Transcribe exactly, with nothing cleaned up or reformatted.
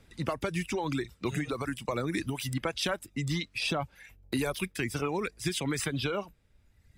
il parle pas du tout anglais. Donc, mmh. lui, il doit pas du tout parler anglais. Donc, il dit pas chat, il dit chat. Et il y a un truc très, très drôle, c'est sur Messenger.